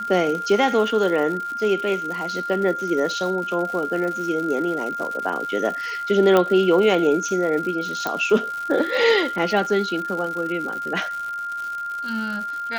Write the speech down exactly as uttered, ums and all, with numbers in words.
对，绝大多数的人这一辈子还是跟着自己的生物钟或者跟着自己的年龄来走的吧。我觉得就是那种可以永远年轻的人毕竟是少数，还是要遵循客观规律嘛，对吧？嗯，对。